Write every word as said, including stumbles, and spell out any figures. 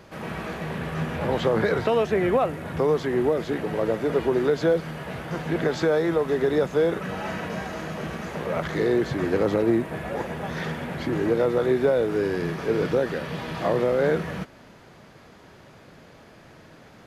Vamos a ver. Todo sigue igual. Todo sigue igual, sí, como la canción de Julio Iglesias. Fíjense ahí lo que quería hacer. Que si le llega a salir, si le llega a salir ya es de, es de traca. Vamos a ver.